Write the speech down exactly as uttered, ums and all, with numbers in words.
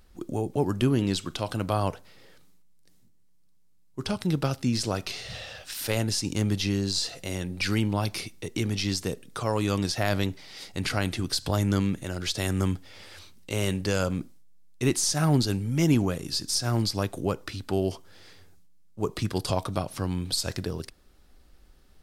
what we're doing is we're talking about, we're talking about these like fantasy images and dreamlike images that Carl Jung is having and trying to explain them and understand them. And, um, and it sounds in many ways, it sounds like what people, what people talk about from psychedelic